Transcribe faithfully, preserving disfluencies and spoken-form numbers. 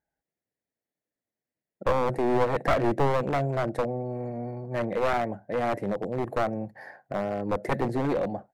Ờ, thì hiện tại thì tôi cũng đang làm trong ngành A I mà, A I thì nó cũng liên quan, ờ, mật thiết đến dữ liệu mà.